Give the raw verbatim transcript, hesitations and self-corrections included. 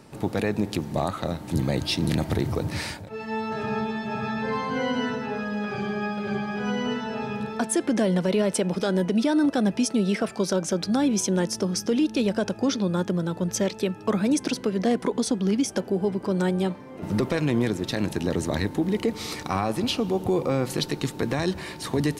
Попередників Баха в Німеччині, наприклад. А це педальна варіація Богдана Дем'яненка на пісню «Їхав козак за Дунай» вісімнадцятого століття, яка також лунатиме на концерті. Органіст розповідає про особливість такого виконання. До певної міри, звичайно, це для розваги публіки, а з іншого боку, все ж таки в педаль сходять